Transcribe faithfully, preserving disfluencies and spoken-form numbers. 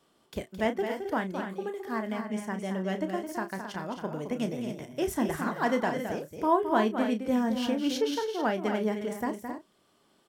වැදගත් වන්නේ කුමන කාරණයක් නිසාද යන වැදගත් සාකච්ඡාවක් ඔබ වෙත ගෙනෙන්නට. ඒ සඳහා අද දවසේ පෞල් වෛද්‍ය විද්‍යාංශයේ විශේෂඥ වෛද්‍යවරියක් ලෙස